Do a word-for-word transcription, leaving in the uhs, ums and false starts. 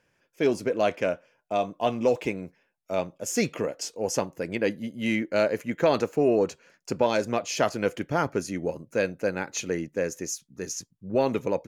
feels a bit like a um, unlocking um, a secret or something. You know, you, you uh, if you can't afford to buy as much Chateauneuf du Pape as you want, then then actually there's this this wonderful opportunity